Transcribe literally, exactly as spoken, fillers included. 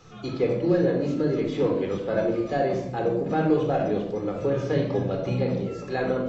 y que actúa en la misma dirección que los paramilitares al ocupar los barrios por la fuerza y combatir a quienes claman